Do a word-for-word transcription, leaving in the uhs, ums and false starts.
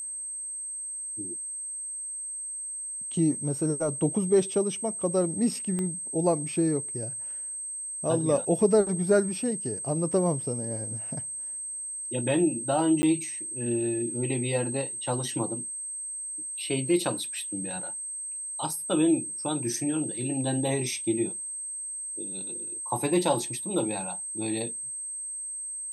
Hı. Ki mesela dokuz beş çalışmak kadar mis gibi olan bir şey yok ya. Hadi Allah, ya. o kadar güzel bir şey ki anlatamam sana yani. Ya ben daha önce hiç e, öyle bir yerde çalışmadım. Şeyde çalışmıştım bir ara. Aslında benim şu an düşünüyorum da elimden de her iş geliyor. E, kafede çalışmıştım da bir ara. Böyle